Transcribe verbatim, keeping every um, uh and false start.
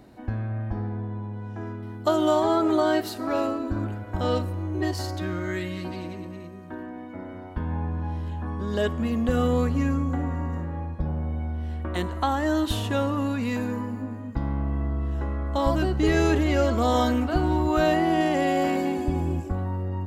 along life's road of mystery. Let me know you, and I'll show you all the beauty along the way.